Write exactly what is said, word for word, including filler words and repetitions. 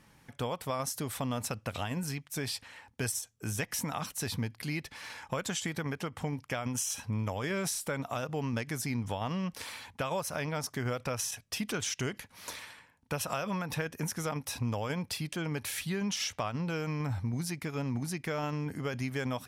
Dort warst du von neunzehnhundertdreiundsiebzig bis sechsundachtzig Mitglied. Heute steht im Mittelpunkt ganz Neues, dein Album Magazine One. Daraus eingangs gehört das Titelstück. Das Album enthält insgesamt neun Titel mit vielen spannenden Musikerinnen, Musikern, über die wir noch